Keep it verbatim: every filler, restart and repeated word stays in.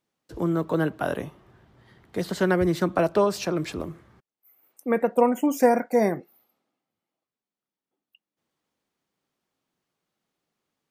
uno con el Padre. Que esto sea una bendición para todos. Shalom, shalom. Metatron es un ser que